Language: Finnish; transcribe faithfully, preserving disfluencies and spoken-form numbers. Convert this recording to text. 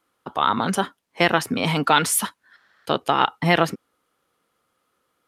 tapaamansa herrasmiehen kanssa. Tota, herras